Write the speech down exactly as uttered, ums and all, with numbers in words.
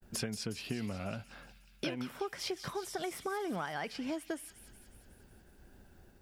sense of humour. Yeah, well, because she's constantly smiling, right? Like she has this